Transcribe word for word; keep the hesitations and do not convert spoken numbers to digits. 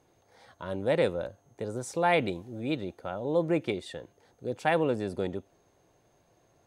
And wherever there is a sliding, we require lubrication, because tribology is going to